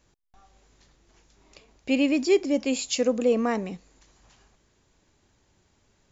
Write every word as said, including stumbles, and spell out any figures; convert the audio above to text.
переведи две тысячи рублей маме